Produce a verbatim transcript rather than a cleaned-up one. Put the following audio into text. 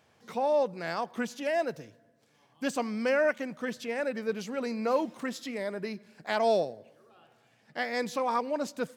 called now Christianity. This American Christianity that is really no Christianity at all. And so I want us to